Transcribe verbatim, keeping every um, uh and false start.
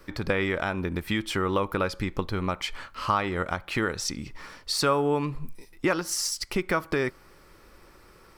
today and in the future localize people to a much higher accuracy. So um, yeah, let's kick off the